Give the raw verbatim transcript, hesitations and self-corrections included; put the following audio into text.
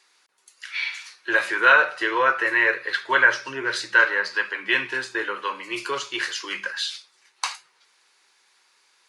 La ciudad llegó a tener escuelas universitarias dependientes de los dominicos y jesuitas.